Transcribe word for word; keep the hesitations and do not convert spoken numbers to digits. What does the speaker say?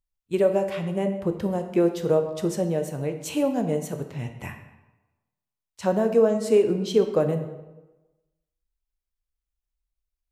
일어가 가능한 보통학교 졸업 조선 여성을 채용하면서부터였다. 전화교환수의 응시 요건은